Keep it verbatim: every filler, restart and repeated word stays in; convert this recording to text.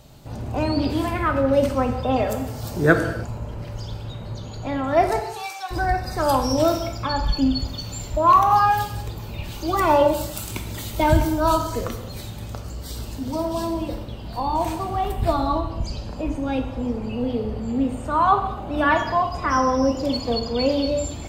And we even have a lake right there. Yep. And there's a cucumber, so look at the far way that we can go through. Well, when we all the way go, is like we, we, we saw the Eiffel Tower, which is the greatest